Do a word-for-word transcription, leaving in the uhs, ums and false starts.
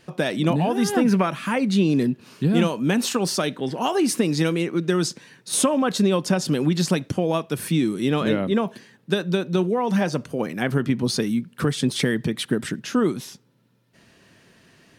that, you know, yeah. all these things about hygiene and, yeah. you know, menstrual cycles, all these things, you know, I mean, there was so much in the Old Testament. We just like pull out the few, you know, and, yeah. you know, the, the, the world has a point. I've heard people say you Christians cherry pick scripture. Truth.